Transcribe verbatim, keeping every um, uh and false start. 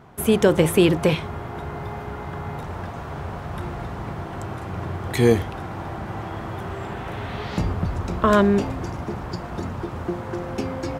Necesito decirte. ¿Qué? Um,